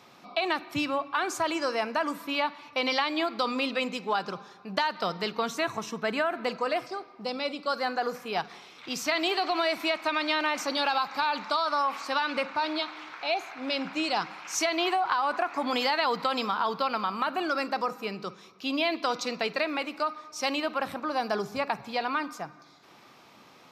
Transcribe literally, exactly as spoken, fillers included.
en activo han salido de Andalucía en el año dos mil veinticuatro. Datos del Consejo Superior del Colegio de Médicos de Andalucía. Y se han ido, como decía esta mañana el señor Abascal, todos se van de España. Es mentira. Se han ido a otras comunidades autónomas, autónomas, más del noventa por ciento. quinientos ochenta y tres médicos se han ido, por ejemplo, de Andalucía a Castilla-La Mancha.